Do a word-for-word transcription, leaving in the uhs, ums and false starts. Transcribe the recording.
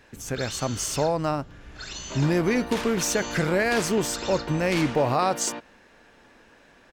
Царя Самсона не викупився Крезус от неї багатств.